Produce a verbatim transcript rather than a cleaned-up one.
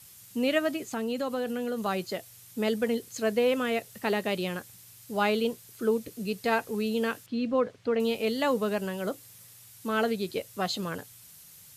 നിരവധി സംഗീതോപകരണങ്ങളും വായിച്ച് മെൽബണിൽ ശ്രദ്ധേയമായ കലാകാരിയാണ്. വയലിൻ, ഫ്ലൂട്ട്, ഗിറ്റാർ, വീണ, കീബോർഡ് തുടങ്ങിയ എല്ലാ ഉപകരണങ്ങളും മാളവികയ്ക്ക് വശമാണ്.